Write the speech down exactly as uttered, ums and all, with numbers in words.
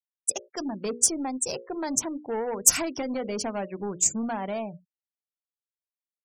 쬐끔만, 며칠만 쬐끔만 참고 잘 견뎌내셔가지고 주말에